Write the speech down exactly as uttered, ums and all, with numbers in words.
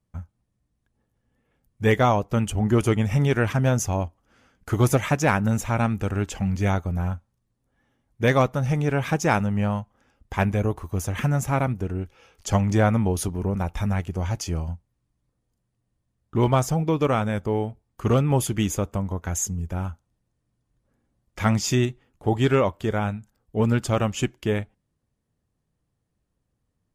내가 어떤 종교적인 행위를 하면서 그것을 하지 않는 사람들을 정죄하거나 내가 어떤 행위를 하지 않으며 반대로 그것을 하는 사람들을 정죄하는 모습으로 나타나기도 하지요. 로마 성도들 안에도 그런 모습이 있었던 것 같습니다. 당시 고기를 얻기란 오늘처럼 쉽게